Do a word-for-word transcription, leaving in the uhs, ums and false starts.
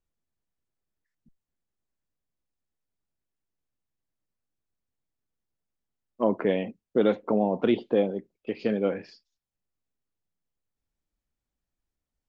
Ok, pero es como triste. ¿De qué género es?